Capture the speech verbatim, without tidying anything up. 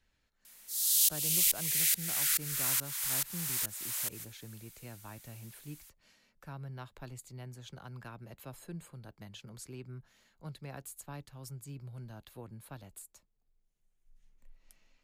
Bei den Luftangriffen auf den Gazastreifen, die das israelische Militär weiterhin fliegt, kamen nach palästinensischen Angaben etwa fünfhundert Menschen ums Leben und mehr als zweitausendsiebenhundert wurden verletzt.